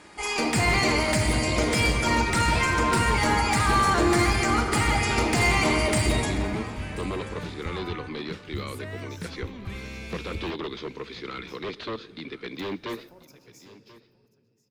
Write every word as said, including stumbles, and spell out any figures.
Los malos profesionales de los medios privados de comunicación. Por tanto, yo creo que son profesionales honestos, independientes.